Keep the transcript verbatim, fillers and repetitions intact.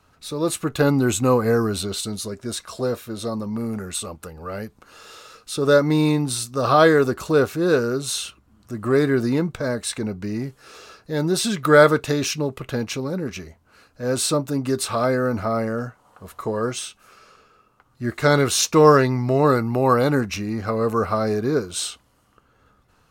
So let's pretend there's no air resistance, like this cliff is on the moon or something, right? So that means the higher the cliff is, the greater the impact's going to be. And this is gravitational potential energy. As something gets higher and higher, of course, you're kind of storing more and more energy, however high it is.